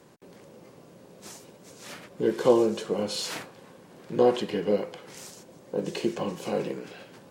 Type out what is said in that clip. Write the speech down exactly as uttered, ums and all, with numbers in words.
They're calling to us not to give up and to keep on fighting.